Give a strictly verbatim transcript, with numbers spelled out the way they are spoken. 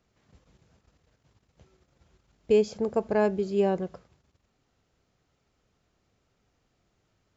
песенка про обезьянок